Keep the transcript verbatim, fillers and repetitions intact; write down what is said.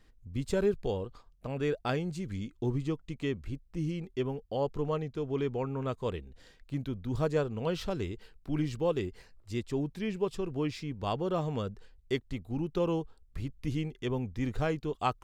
বিচারের পর, তাঁদের আইনজীবী অভিযোগটিকে ভিত্তিহীন এবং অপ্রমাণিত বলে বর্ণনা করেন, কিন্তু দুহাজার নয় সালে পুলিশ বলে যে চৌত্রিশ বছর বয়সি বাবর আহমদ একটি গুরুতর, ভিত্তিহীন এবং দীর্ঘায়িত আক্রমণ